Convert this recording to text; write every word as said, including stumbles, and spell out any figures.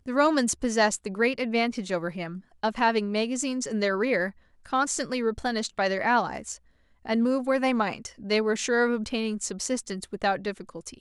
The Romans possessed the great advantage over him of having magazines in their rear, constantly replenished by their allies, and move where they might, they were sure of obtaining subsistence without difficulty.